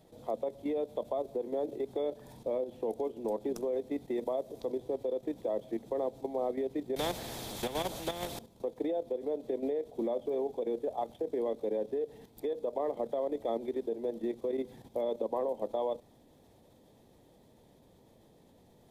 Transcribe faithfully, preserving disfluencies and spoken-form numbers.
ખાતાકીય તપાસ દરમિયાન એક શોકોઝ નોટિસ મળી હતી, તે બાદ કમિશનર તરફથી ચાર્જશીટ પણ આપવામાં આવી હતી, જેના જવાબના પ્રક્રિયા દરમિયાન તેમને ખુલાસો એવો કર્યો છે, આક્ષેપ એવા કર્યા છે કે દબાણ હટાવવાની કામગીરી દરમિયાન જે કોઈ દબાણો હટાવવા